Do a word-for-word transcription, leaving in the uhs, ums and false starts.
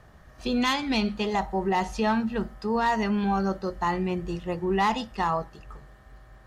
Finalmente, la población fluctúa de un modo totalmente irregular y caótico.